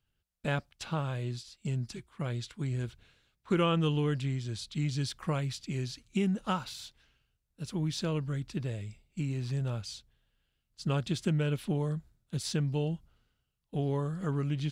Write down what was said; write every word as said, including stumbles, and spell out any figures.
baptized into Christ. We have put on the Lord Jesus. Jesus Christ is in us. That's what we celebrate today. He is in us. It's not just a metaphor, a symbol, or a religious